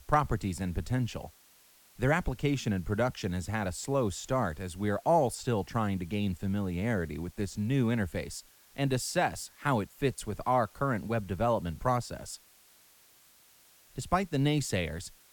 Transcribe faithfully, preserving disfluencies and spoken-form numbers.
properties and potential. Their application and production has had a slow start as we are all still trying to gain familiarity with this new interface and assess how it fits with our current web development process. Despite the naysayers,